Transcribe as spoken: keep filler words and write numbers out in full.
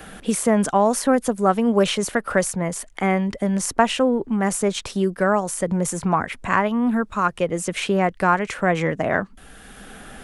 He sends all sorts of loving wishes for Christmas, and, and a special message to you girls, said Missus March, patting her pocket as if she had got a treasure there.